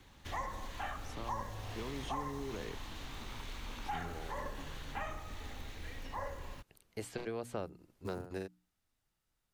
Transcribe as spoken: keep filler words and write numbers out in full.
さよんじゅうにんぐらいえそれはさなんで